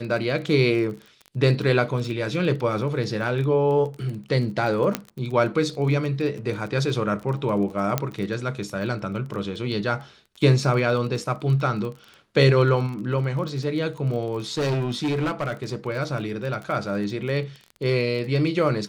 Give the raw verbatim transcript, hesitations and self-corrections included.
recomendaría que dentro de la conciliación le puedas ofrecer algo tentador. Igual pues obviamente déjate asesorar por tu abogada porque ella es la que está adelantando el proceso y ella quién sabe a dónde está apuntando, pero lo, lo mejor sí sería como seducirla para que se pueda salir de la casa, decirle eh, diez millones,